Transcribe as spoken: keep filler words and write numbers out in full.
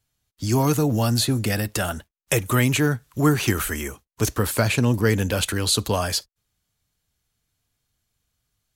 You're the ones who get it done. At Grainger, we're here for you with professional-grade industrial supplies.